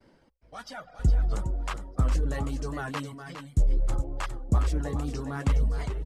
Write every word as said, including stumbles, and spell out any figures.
Watch out. Watch out. Why don't you let me do my thing? Why don't you let me do my thing?